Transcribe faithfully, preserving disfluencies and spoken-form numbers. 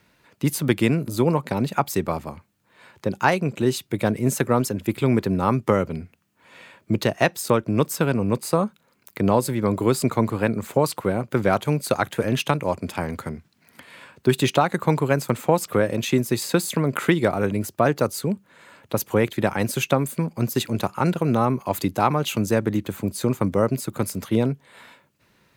die zu Beginn so noch gar nicht absehbar war. Denn eigentlich begann Instagrams Entwicklung mit dem Namen Bourbon. Mit der App sollten Nutzerinnen und Nutzer, genauso wie beim größten Konkurrenten Foursquare, Bewertungen zu aktuellen Standorten teilen können. Durch die starke Konkurrenz von Foursquare entschieden sich Systrom und Krieger allerdings bald dazu, das Projekt wieder einzustampfen und sich unter anderem Namen auf die damals schon sehr beliebte Funktion von Bourbon zu konzentrieren,